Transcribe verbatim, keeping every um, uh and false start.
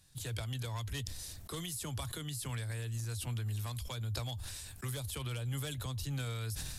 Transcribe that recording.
qui a permis de rappeler commission par commission les réalisations deux mille vingt-trois et notamment l'ouverture de la nouvelle cantine